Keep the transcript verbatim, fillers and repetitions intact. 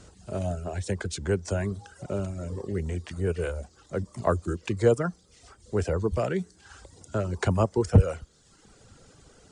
Uh, I think it's a good thing. Uh, we need to get a, a, our group together with everybody, uh, come up with a